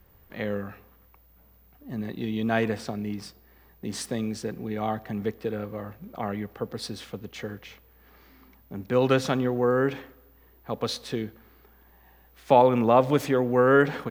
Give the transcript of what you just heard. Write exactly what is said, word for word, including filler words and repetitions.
error, and that you unite us on these, these things that we are convicted of are, are your purposes for the church. And build us on your word. Help us to fall in love with your word,